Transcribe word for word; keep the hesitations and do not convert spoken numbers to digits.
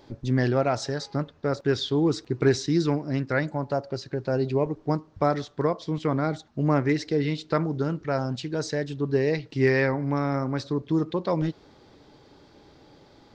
de melhor acesso, tanto para as pessoas que precisam entrar em contato com a Secretaria de Obra, quanto para os próprios funcionários, uma vez que a gente está mudando para a antiga sede do D R, que é uma, uma estrutura totalmente